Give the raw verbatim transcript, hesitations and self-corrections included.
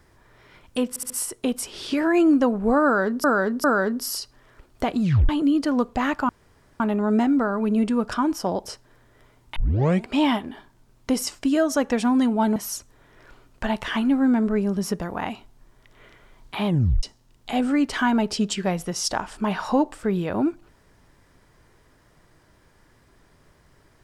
It's it's hearing the words, words, words that you might need to look back on, on and remember when you do a consult. Like, man, this feels like there's only one, but I kind of remember Elizabeth way. And every time I teach you guys this stuff, my hope for you